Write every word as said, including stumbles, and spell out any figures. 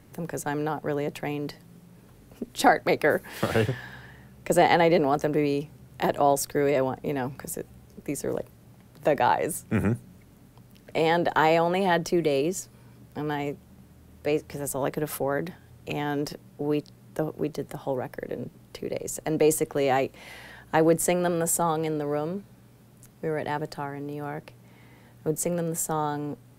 them because I'm not really a trained chart maker. Right. Cause I, and I didn't want them to be at all screwy. I want, you know, because these are like the guys. Mm-hmm. And I only had two days, and I, because that's all I could afford, and we the, we did the whole record in two days. And basically, I, I would sing them the song in the room. We were at Avatar in New York. I would sing them the song,